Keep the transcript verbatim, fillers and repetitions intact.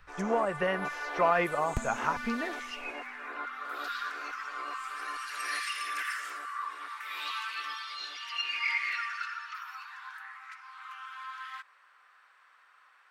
Do I then strive after happiness?